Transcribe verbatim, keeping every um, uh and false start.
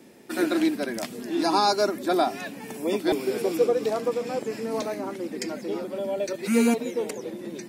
Intervene करेगा। यहाँ अगर जला वही सबसे बड़ी ध्यान तो करना है, देखने वाला यहाँ नहीं देखना चाहिए।